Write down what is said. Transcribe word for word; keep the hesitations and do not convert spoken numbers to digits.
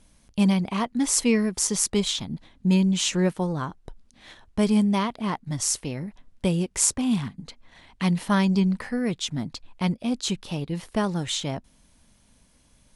In an atmosphere of suspicion, men shrivel up, but in that atmosphere they expand and find encouragement and educative fellowship.